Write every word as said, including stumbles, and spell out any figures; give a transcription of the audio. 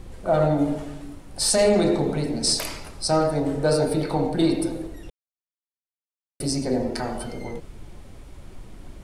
Um, same with completeness. Something doesn't feel complete, physically uncomfortable.